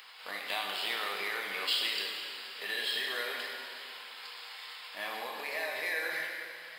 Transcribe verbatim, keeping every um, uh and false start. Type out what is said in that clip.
Bring it down to zero here and you'll see that it is zeroed. And what we have here